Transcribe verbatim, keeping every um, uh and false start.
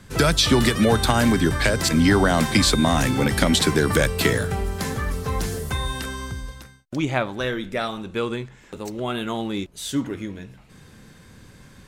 Dutch, you'll get more time with your pets and year-round peace of mind when it comes to their vet care. We have Larry Gall in the building, the one and only superhuman.